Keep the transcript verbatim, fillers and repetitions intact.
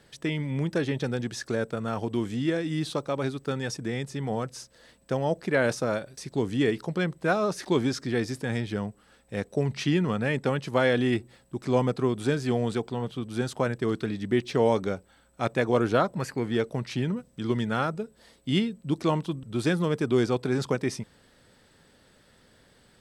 Tem muita gente andando de bicicleta na rodovia e isso acaba resultando em acidentes e mortes. Então, ao criar essa ciclovia e complementar as ciclovias que já existem na região, é contínua, né? Então, a gente vai ali do quilômetro duzentos e onze ao quilômetro duzentos e quarenta e oito ali de Bertioga até Guarujá, com uma ciclovia contínua, iluminada, e do quilômetro duzentos e noventa e dois ao trezentos e quarenta e cinco.